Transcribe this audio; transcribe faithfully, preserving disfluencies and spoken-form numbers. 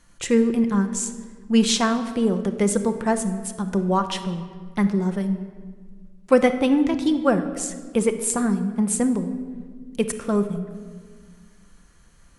True in us, we shall feel the visible presence of the watchful and loving. For the thing that he works is its sign and symbol, its clothing.